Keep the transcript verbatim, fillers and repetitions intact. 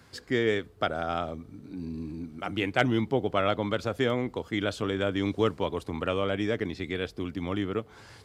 Es que para mm, ambientarme un poco para la conversación, cogí La soledad de un cuerpo acostumbrado a la herida, que ni siquiera es tu último libro,